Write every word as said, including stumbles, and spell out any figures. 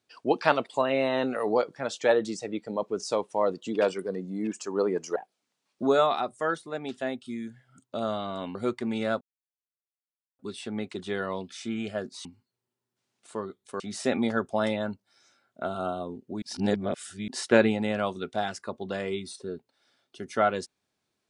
What kind of plan or what kind of strategies have you come up with so far that you guys are going to use to really address? Well, uh, first, let me thank you um, for hooking me up with Shamika Gerald. She has, for, for she sent me her plan. Uh, we've been studying it over the past couple days to to try to